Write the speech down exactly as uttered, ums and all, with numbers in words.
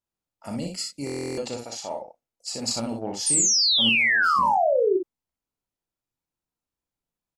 Amics i rellotges de sol, sense núvols sí, amb núvols no.